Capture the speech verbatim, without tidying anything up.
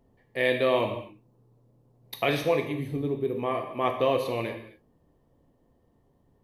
And um, I just want to give you a little bit of my, my thoughts on it.